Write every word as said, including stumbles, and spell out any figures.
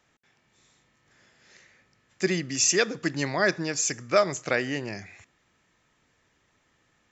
три беседы поднимают мне всегда настроение